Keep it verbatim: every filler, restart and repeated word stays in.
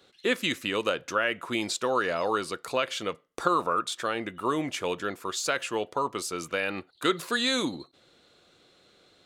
If you feel that Drag Queen Story Hour is a collection of perverts trying to groom children for sexual purposes, then good for you!